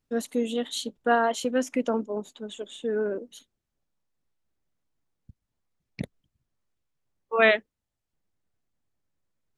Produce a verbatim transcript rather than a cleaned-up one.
Tu vois ce que je veux dire? Je sais pas, je sais pas ce que t'en penses, toi, sur ce... Ouais.